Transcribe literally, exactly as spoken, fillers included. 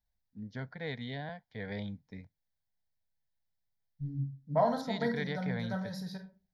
Yo creería que veinte. Mm, Vámonos con Sí, yo veinte. Yo creería que también, yo también veinte. estoy,